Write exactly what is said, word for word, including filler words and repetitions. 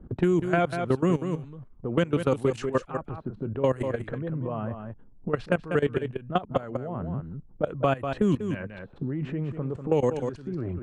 The two halves of the room, the windows of which were opposite the door he had come in by, were separated not by one, but by two nets reaching from the floor to the ceiling.